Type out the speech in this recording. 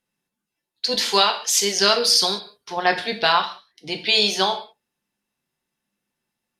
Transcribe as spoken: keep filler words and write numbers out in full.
Toutefois, ces hommes sont, pour la plupart, des paysans